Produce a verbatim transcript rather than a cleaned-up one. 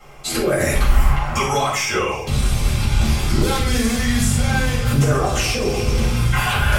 Way. The Rock Show. Let me hear you say The Rock Show.